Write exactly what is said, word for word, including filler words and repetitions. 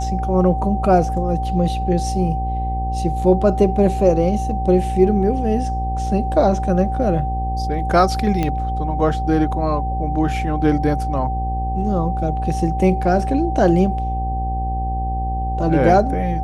Assim camarão com casca, mas tipo assim, se for pra ter preferência, prefiro mil vezes sem casca, né, cara? Sem casca e limpo. Tu não gosta dele com, a, com o buchinho dele dentro, não? Não, cara, porque se ele tem casca, ele não tá limpo. Tá ligado? É, tem...